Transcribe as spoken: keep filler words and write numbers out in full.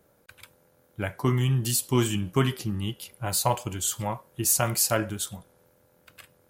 La commune dispose d'une polyclinique, un centre de soins et cinq salles de soins.